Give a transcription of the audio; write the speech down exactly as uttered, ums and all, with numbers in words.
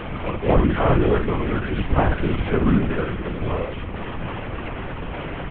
One kind of this practice every day.